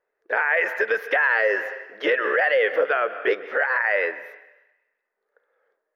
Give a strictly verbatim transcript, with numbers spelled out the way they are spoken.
Eyes to the skies, get ready for the big prize.